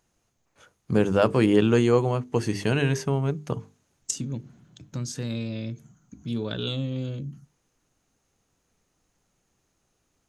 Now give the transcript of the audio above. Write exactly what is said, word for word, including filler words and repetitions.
¿Verdad? Pues y él lo llevó como exposición en ese momento. Sí, po. Entonces, igual